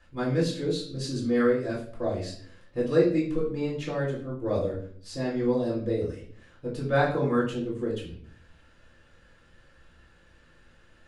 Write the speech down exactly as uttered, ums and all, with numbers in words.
My mistress, Missus Mary F. Price, had lately put me in charge of her brother, Samuel M. Bailey, a tobacco merchant of Richmond.